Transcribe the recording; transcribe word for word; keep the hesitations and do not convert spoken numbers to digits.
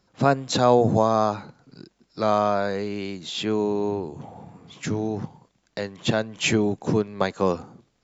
Fan Shao Hua, Lai Siu Chiu and Chan Chew Koon Michael